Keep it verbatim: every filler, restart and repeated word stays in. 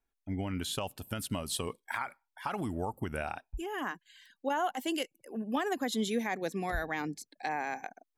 I'm going into self-defense mode. So how how do we work with that? Yeah. Well, I think it, one of the questions you had was more around uh,